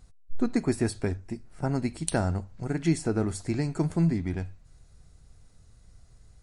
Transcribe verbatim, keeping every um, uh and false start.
Tutti questi aspetti fanno di Kitano un regista dallo stile inconfondibile.